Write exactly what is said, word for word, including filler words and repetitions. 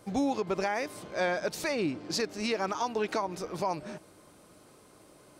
boerenbedrijf. Uh, het vee zit hier aan de andere kant van